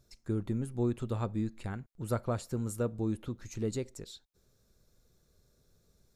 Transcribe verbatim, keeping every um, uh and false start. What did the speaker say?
gördüğümüz boyutu daha büyükken uzaklaştığımızda boyutu küçülecektir.